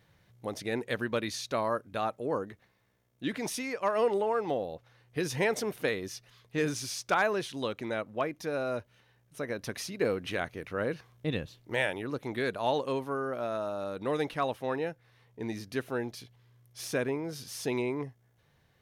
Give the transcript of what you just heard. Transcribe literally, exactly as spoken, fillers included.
Once again, everybody star dot org. You can see our own Lauren Mole, his handsome face, his stylish look in that white, uh, it's like a tuxedo jacket, right? It is. Man, you're looking good. All over uh, Northern California in these different settings, singing.